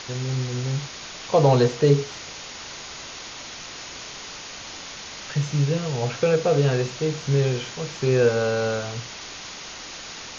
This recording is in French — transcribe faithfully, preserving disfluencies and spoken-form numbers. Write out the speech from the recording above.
Je crois dans les States, précisément. Je connais pas bien les States, mais je crois que c'est euh,